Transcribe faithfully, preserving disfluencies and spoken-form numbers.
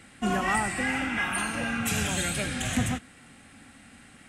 有啊，叮當嗰個。